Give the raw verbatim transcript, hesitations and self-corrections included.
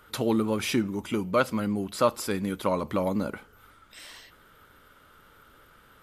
tolv av tjugo klubbar som har motsatt sig neutrala planer.